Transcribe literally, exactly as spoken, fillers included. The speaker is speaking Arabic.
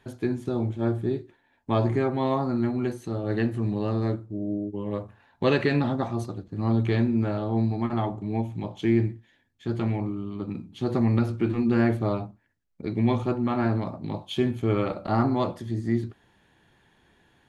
ناس تنسى ومش عارف ايه. بعد كده مرة واحدة نلاقيهم لسه راجعين في المدرج و... ولا كأن حاجة حصلت يعني، ولا كأن هم منعوا الجمهور في ماتشين، شتموا ال... شتموا الناس بدون داعي، فالجمهور خد منع ماتشين في أهم وقت في السيزون.